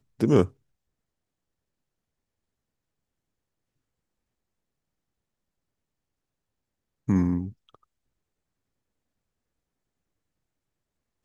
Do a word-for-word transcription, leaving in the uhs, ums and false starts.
Değil mi? Hmm.